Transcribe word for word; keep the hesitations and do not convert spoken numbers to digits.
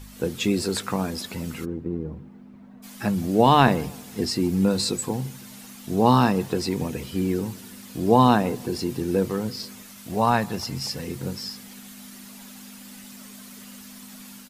that Jesus Christ came to reveal. And why is he merciful? Why does he want to heal? Why does he deliver us? Why does he save us?